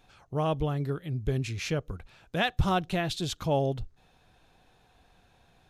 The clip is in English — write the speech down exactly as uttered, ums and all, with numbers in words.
Rob Langer and Benji Shepard. That podcast is called